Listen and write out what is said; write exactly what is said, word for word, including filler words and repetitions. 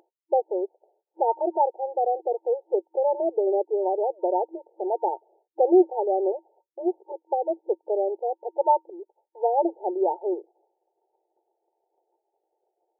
तसेच साखर कारखानदारांतर्फे शेतकऱ्यांना देण्यात येणाऱ्या दराची क्षमता कमी झाल्याने ऊस उत्पादक शेतकऱ्यांच्या थकबाकीत वाढ झाली आहे.